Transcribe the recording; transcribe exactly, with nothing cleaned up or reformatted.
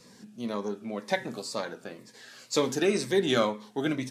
you know, the more technical side of things. So in today's video, we're going to be